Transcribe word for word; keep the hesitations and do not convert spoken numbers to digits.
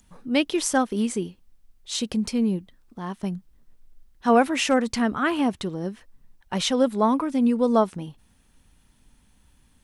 Make yourself easy, she continued, laughing. However short a time I have to live, I shall live longer than you will love me.